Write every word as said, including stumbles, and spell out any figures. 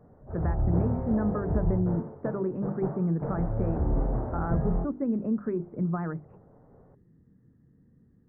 The vaccination numbers have been steadily increasing in the tri-state. Uh, we're still seeing an increase in virus